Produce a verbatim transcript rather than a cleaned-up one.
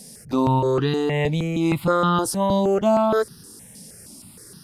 ドレミファソラ